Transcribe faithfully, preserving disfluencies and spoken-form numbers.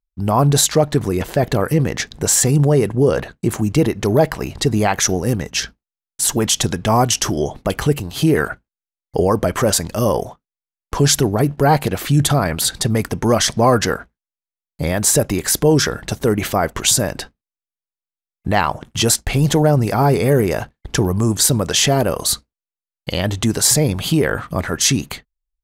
non-destructively affect our image the same way it would if we did it directly to the actual image. Switch to the Dodge tool by clicking here, or by pressing O. Push the right bracket a few times to make the brush larger, and set the exposure to thirty-five percent. Now, just paint around the eye area to remove some of the shadows, and do the same here on her cheek.